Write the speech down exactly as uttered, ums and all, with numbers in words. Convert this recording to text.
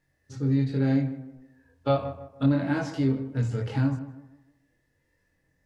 with you today, but I'm gonna ask you as the counsel